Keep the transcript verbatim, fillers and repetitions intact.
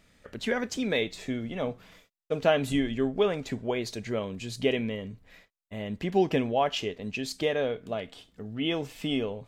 But you have a teammate who, you know, sometimes you, you're willing to waste a drone, just get him in. And people can watch it and just get a, like, a real feel